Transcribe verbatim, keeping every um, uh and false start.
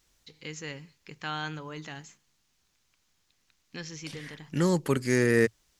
ese que estaba dando vueltas. No sé si te enteraste. No, porque